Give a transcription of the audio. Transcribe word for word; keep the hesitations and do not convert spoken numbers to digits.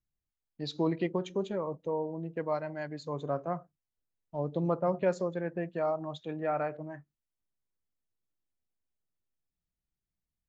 School की कुछ कुछ, तो उन्हीं के बारे में अभी सोच रहा था। और तुम बताओ क्या सोच रहे थे, क्या नॉस्टैल्जिया आ रहा है तुम्हें?